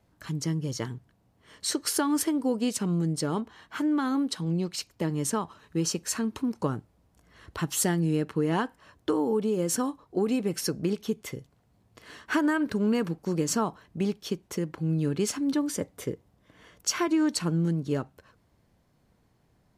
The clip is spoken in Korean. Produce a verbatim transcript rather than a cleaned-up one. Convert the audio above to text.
간장게장, 숙성 생고기 전문점 한마음 정육식당에서 외식 상품권, 밥상 위의 보약 또 오리에서 오리백숙 밀키트, 하남 동네 북국에서 밀키트 복요리 삼 종 세트, 차류 전문기업